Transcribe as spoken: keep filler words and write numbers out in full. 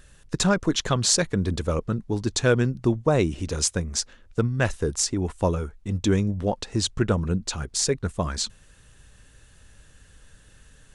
The type which comes second in development will determine the way he does things, the methods he will follow in doing what his predominant type signifies.